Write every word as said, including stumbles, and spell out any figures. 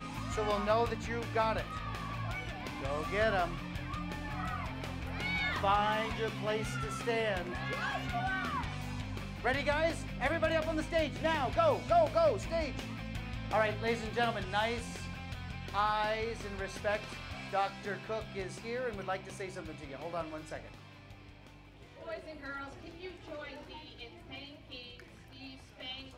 so we'll know that you've got it. Go get them. Find your place to stand. Ready, guys? Everybody up on the stage now. Go, go, go, stage. All right, ladies and gentlemen, nice eyes and respect. Doctor Cook is here and would like to say something to you. Hold on one second. Boys and girls, can you join me in thanking Steve Spangler